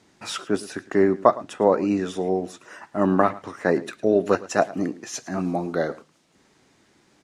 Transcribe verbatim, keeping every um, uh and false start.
asks us to go back to our easels and replicate all the techniques in one go.